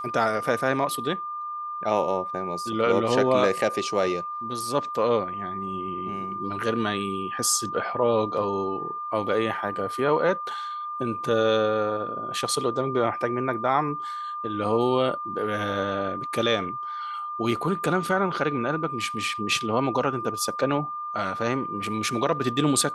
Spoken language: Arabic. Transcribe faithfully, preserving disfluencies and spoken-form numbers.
انت فا- فاهم اقصد ايه؟ اه اه فاهم قصدك، اللي اللي هو اللي بشكل هو خافي شوية. بالظبط اه يعني، امم. من غير ما يحس بإحراج أو أو بأي حاجة. في أوقات أنت الشخص اللي قدامك بيبقى محتاج منك دعم، اللي هو ب- بالكلام، ويكون الكلام فعلا خارج من قلبك، مش مش مش اللي هو مجرد أنت بتسكنه، آه، فاهم، مش مش مجرد بتديله مسكن